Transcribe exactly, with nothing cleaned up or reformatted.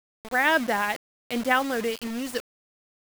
grab that and download it and use it